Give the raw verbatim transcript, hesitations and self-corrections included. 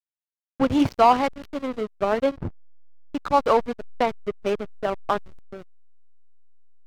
When he saw Henderson in his garden, he crawled over the fence and made himself under the roof.